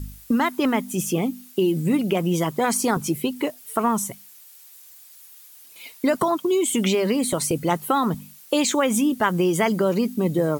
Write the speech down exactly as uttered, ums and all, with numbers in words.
mathématicien et vulgarisateur scientifique français. Le contenu suggéré sur ces plateformes est choisi par des algorithmes de